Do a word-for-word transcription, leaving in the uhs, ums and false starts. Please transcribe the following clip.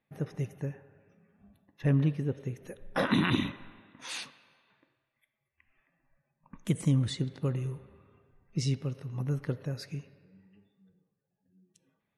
की तरफ देखता है, फैमिली की तरफ देखता है। कितनी मुसीबत पड़ी हो, किसी पर तो मदद करता है उसकी।